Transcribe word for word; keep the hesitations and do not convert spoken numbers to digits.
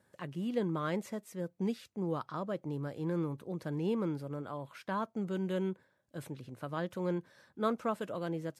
agilen Mindsets wird nicht nur ArbeitnehmerInnen und Unternehmen, sondern auch Staaten bündeln, öffentlichen Verwaltungen, Non-Profit-Organisationen